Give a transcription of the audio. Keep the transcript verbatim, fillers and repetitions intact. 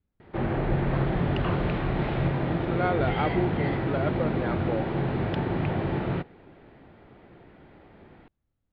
Ŋutsu la le abo ƒom kple eƒe miãxɔ.